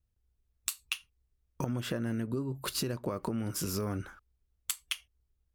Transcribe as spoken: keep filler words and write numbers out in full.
Omushana nigwo gurikukira kwaka omu nsi zoona.